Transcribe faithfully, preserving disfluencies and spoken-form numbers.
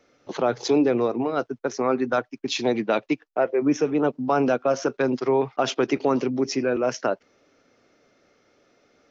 fracțiuni de normă, atât personal didactic cât și nedidactic, ar trebui să vină cu bani de acasă pentru a-și plăti contribuțiile la stat.